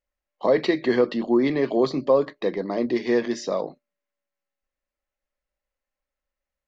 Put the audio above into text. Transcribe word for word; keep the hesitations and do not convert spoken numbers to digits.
Heute gehört die Ruine Rosenberg der Gemeinde Herisau.